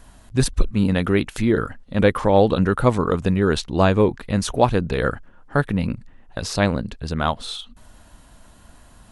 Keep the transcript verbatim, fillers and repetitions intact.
This put me in a great fear, and I crawled under cover of the nearest live oak and squatted there, hearkening, as silent as a mouse.